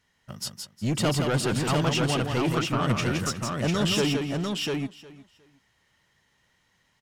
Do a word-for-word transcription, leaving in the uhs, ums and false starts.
You tell Progressive how much you want to pay for car insurance, and they'll show you. And they'll show you.